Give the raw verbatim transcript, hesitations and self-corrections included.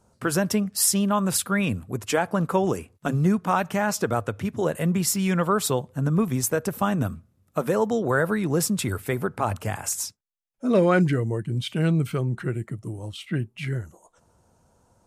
Presenting Scene on the Screen with Jacqueline Coley, a new podcast about the people at N B C Universal and the movies that define them. Available wherever you listen to your favorite podcasts. Hello, I'm Joe Morgenstern, the film critic of the Wall Street Journal.